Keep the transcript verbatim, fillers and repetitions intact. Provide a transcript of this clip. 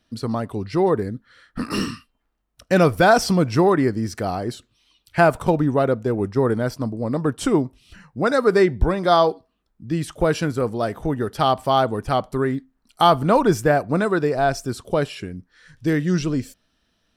to Michael Jordan. And a vast majority of these guys have Kobe right up there with Jordan. That's number one. Number two, whenever they bring out these questions of like who are your top five or top three, I've noticed that whenever they ask this question, they're usually